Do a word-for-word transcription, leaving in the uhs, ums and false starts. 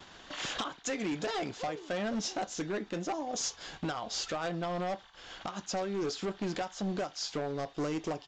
Ah, diggity dang, fight fans, that's the great Gonzalez. Now, striding on up, I tell you, this rookie's got some guts, strolling up late like